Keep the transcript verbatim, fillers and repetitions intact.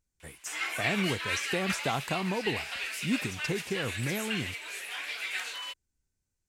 And with the Stamps dot com mobile app, you can take care of mailing and